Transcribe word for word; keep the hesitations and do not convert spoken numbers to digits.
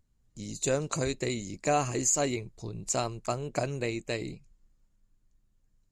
姨丈佢哋而家喺西營盤站等緊你哋